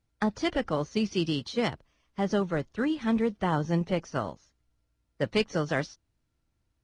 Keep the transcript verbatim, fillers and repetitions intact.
A typical C C D chip has over three hundred thousand pixels. The pixels are